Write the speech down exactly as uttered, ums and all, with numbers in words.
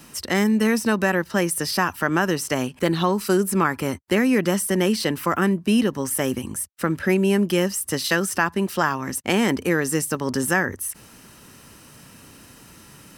And there's no better place to shop for Mother's Day than Whole Foods Market. They're your destination for unbeatable savings, from premium gifts to show-stopping flowers and irresistible desserts.